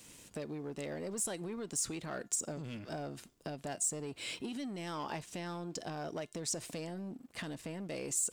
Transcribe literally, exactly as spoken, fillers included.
that we were there. And it was like we were the sweethearts of mm-hmm. of, of that city. Even now, I found uh, like there's a fan kind of fan base